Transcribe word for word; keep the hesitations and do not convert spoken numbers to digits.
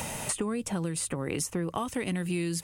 Storytellers' Stories through author interviews,